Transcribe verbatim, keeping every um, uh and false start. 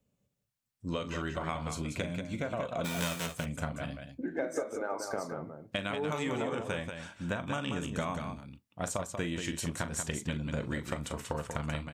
Luxury Bahamas weekend. You got another thing coming. You got something else coming. And I'll tell you another thing. That money is gone. I saw they issued some kind of statement that refunds were forthcoming.